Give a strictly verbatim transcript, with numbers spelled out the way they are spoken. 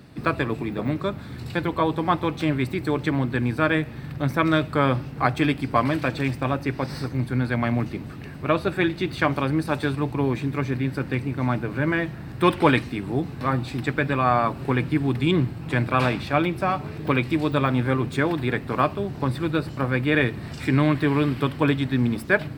Locului de muncă, pentru că automat orice investiție, orice modernizare înseamnă că acel echipament, acea instalație poate să funcționeze mai mult timp. Vreau să felicit și am transmis acest lucru și într-o ședință tehnică mai devreme, tot colectivul, și începe de la colectivul din Centrala Ișalnița, colectivul de la nivelul C E U, directoratul, Consiliul de Supraveghere și, în ultimul rând, tot colegii din minister.